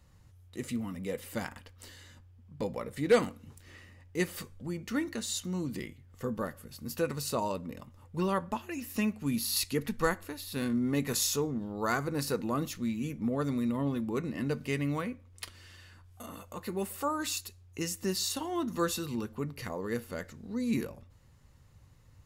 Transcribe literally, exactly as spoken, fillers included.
if you want to get fat. But what if you don't? If we drink a smoothie for breakfast instead of a solid meal, will our body think we skipped breakfast and make us so ravenous at lunch we eat more than we normally would and end up gaining weight? Uh, OK, well, first, is this solid versus liquid calorie effect real?